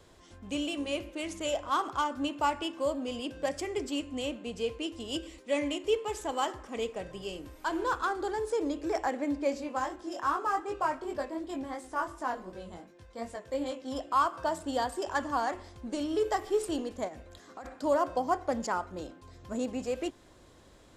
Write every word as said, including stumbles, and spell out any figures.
दिल्ली में फिर से आम आदमी पार्टी को मिली प्रचंड जीत ने बीजेपी की रणनीति पर सवाल खड़े कर दिए। अन्ना आंदोलन से निकले अरविंद केजरीवाल की आम आदमी पार्टी के गठन के महज सात साल हो गए हैं। कह सकते हैं कि आपका सियासी आधार दिल्ली तक ही सीमित है और थोड़ा बहुत पंजाब में। वहीं बीजेपी